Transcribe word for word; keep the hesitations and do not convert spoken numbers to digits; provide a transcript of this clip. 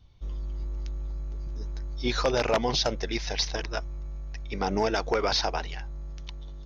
Hijo de Ramón Santelices Cerda y Manuela Cuevas Avaria.